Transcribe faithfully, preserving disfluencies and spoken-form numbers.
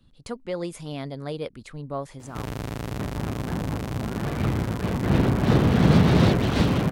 He took Billy's hand and laid it between both his own.